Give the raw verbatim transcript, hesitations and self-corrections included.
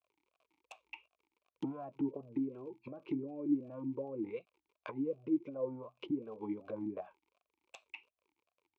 Ngat tuko odilo ma kilwongo ni Nambole aye dit loyo kilo wa Uganda.